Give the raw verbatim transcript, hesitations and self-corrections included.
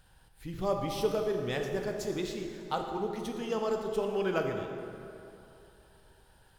FIFA বিশ্বকাপের match দেখার চেয়ে বেশি আর কোনো কিছুতেই আমার এত চনমনে লাগে না।